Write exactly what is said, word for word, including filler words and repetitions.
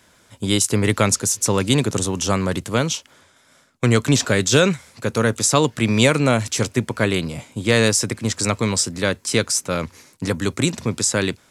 Есть американская социологиня, которая зовут Жан-Мари Твенш. У нее книжка «iGen», которая описала примерно черты поколения. Я с этой книжкой знакомился для текста, для Blueprint. Мы писали